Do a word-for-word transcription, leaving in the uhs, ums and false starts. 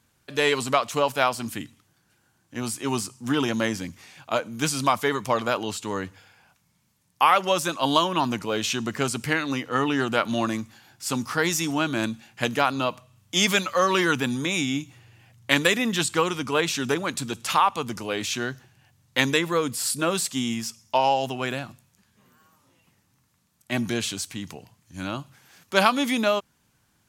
day, it was about twelve thousand feet. It was, it was really amazing. Uh, this is my favorite part of that little story. I wasn't alone on the glacier because apparently earlier that morning, some crazy women had gotten up even earlier than me, and they didn't just go to the glacier. They went to the top of the glacier, and they rode snow skis all the way down. Ambitious people, you know? But how many of you know